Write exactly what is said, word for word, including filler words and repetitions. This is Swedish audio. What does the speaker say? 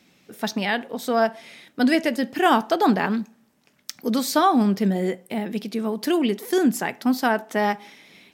fascinerad. Och så, men då vet jag att vi pratade om den. Och då sa hon till mig, eh, vilket ju var otroligt fint sagt. Hon sa att eh,